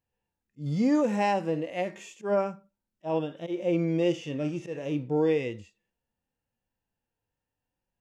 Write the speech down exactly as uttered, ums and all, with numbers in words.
You have an extra element, a, a mission, like you said, a bridge.